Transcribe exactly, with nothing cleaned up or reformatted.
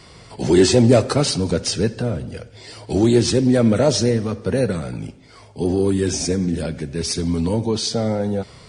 Ovo je zemlja kasnoga cvetanja, ovo je zemlja mrazeva prerani, ovo je zemlja gde se mnogo sanja,